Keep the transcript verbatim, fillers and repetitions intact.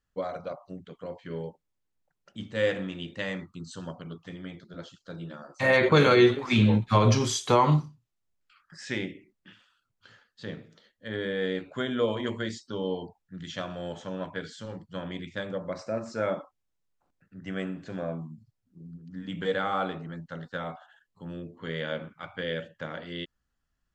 riguarda appunto proprio i termini, i tempi, insomma, per l'ottenimento della cittadinanza. Eh, quello è E il questo quinto, giusto? sì, sì. Eh, quello, io questo, diciamo, sono una persona, no, mi ritengo abbastanza diven- insomma, liberale, di mentalità comunque eh, aperta